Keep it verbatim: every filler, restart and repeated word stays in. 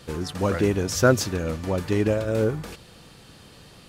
is what right. data is sensitive, what data